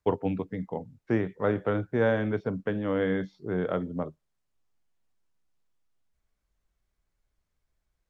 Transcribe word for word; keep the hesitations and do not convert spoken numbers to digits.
por punto cinco. Sí, la diferencia en desempeño es eh, abismal.